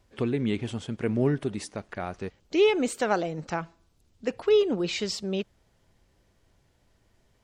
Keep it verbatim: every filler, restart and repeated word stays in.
Le mie che sono sempre molto distaccate. Dear mister Valenta, the Queen wishes me